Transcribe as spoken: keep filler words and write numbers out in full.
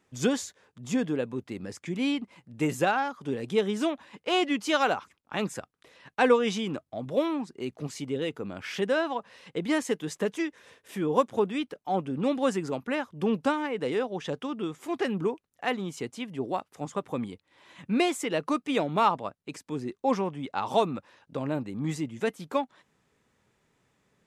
Zeus, dieu de la beauté masculine, des arts, de la guérison et du tir à l'arc. Rien que ça. À l'origine en bronze et considérée comme un chef-d'œuvre, eh bien cette statue fut reproduite en de nombreux exemplaires, dont un est d'ailleurs au château de Fontainebleau, à l'initiative du roi François Ier. Mais c'est la copie en marbre exposée aujourd'hui à Rome dans l'un des musées du Vatican